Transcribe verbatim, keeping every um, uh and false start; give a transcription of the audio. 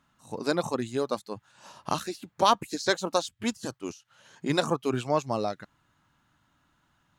Δεν είναι χορηγείο ούτε αυτό. Αχ, έχει πάπιες έξω από τα σπίτια τους. Είναι αγροτουρισμός, μαλάκα.